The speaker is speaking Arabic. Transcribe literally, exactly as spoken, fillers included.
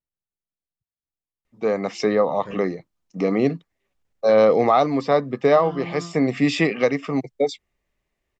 ده نفسية حلو. وعقلية. جميل. آه ومعاه المساعد بتاعه بيحس إن في شيء غريب في المستشفى.